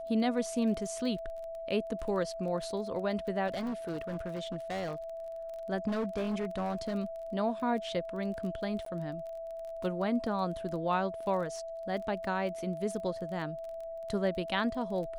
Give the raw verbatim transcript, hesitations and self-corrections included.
He never seemed to sleep, ate the poorest morsels, or went without any food when provision failed. Let no danger daunt him, no hardship wring complaint from him, but went on through the wild forest, led by guides invisible to them, till they began to hope